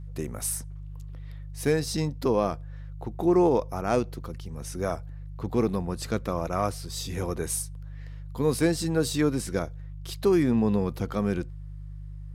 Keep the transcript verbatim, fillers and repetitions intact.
ています。洗心とは心を洗うと書きますが、心の持ち方を表す指標です。この洗心の指標ですが、気というものを高める